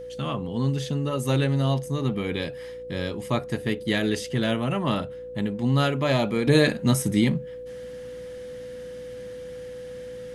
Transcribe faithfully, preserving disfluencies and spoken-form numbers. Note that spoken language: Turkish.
Tamam mı? Onun dışında Zalem'in altında da böyle e, ufak tefek yerleşkeler var ama hani bunlar baya böyle nasıl diyeyim?